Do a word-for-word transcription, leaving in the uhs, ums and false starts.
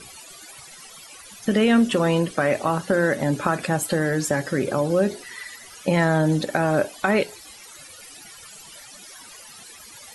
Today I'm joined by author and podcaster Zachary Elwood, and uh, I